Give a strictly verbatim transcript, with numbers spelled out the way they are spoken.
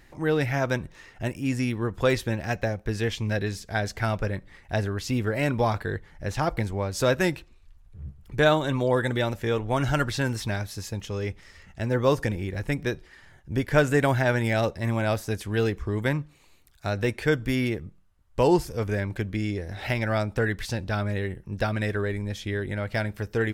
really have an, an easy replacement at that position that is as competent as a receiver and blocker as Hopkins was. So I think Bell and Moore are going to be on the field one hundred percent of the snaps, essentially, and they're both going to eat. I think that because they don't have any el- anyone else that's really proven, uh, they could be, both of them could be hanging around thirty percent dominator, dominator rating this year, you know, accounting for thirty